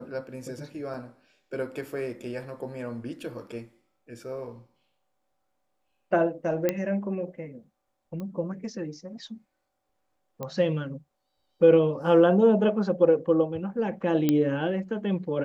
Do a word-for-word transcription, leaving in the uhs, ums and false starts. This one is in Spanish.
la princesa Gibana. ¿Pero qué fue? ¿Que ellas no comieron bichos o qué? Eso... Tal, tal vez eran como que, ¿cómo, cómo es que se dice eso? No sé, mano. Pero hablando de otra cosa, por, por lo menos la calidad de esta temporada